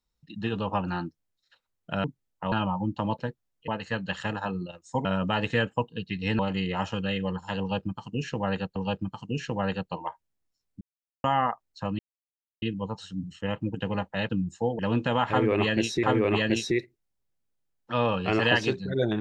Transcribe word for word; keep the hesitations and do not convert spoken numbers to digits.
دي اضافه من عندي. او معجون طماطم، وبعد كده تدخلها الفرن. آه، بعد كده تحط تدهن حوالي عشر دقايق ولا حاجه لغايه ما تاخد وش، وبعد كده لغايه ما تاخد وش وبعد كده تطلعها. صينيه بطاطس بالفراخ ممكن تاكلها في حياتك من فوق. لو انت بقى ايوه حابب انا يعني حسيت حابب ايوه انا يعني حسيت اه هي انا سريعه حسيت جدا. فعلا